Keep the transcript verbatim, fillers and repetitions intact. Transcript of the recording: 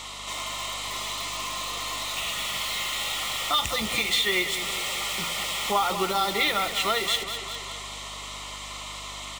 I think it's, it's quite a good idea, actually. It's,